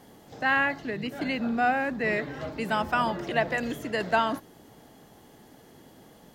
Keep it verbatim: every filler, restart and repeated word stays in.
Le défilé de mode, les enfants ont pris la peine aussi de danser.